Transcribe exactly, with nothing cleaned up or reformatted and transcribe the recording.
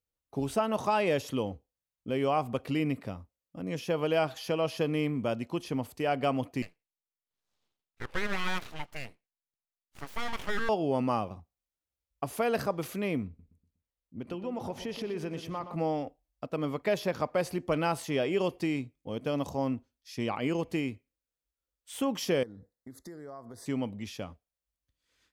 כורסה נוחה יש לו, ליואב בקליניקה. אני יושב עליה שלוש שנים, בעדיקות שמפתיעה גם אותי. לפעמים לא החלטי. חסר לחלור, הוא אמר. אפל לך בפנים. בתרגום החופשי שלי זה נשמע כמו, אתה מבקש שיחפש לי פנס שיעיר אותי, או יותר נכון, שיעיר אותי. סוג של, הפתיר יואב בסיום הפגישה.